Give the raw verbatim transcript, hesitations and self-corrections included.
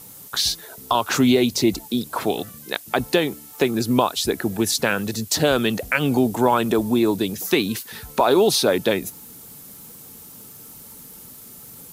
are created equal. Now, I don't think there's much that could withstand a determined angle grinder wielding thief, but I also don't